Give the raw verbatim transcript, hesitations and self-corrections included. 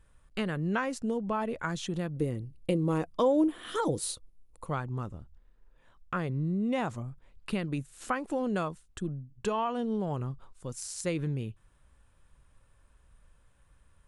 And a nice nobody I should have been in my own house, cried Mother. I never can be thankful enough to darling Lorna for saving me.